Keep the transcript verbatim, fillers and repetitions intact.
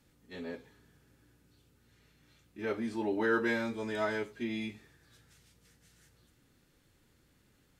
in it. You have these little wear bands on the I F P.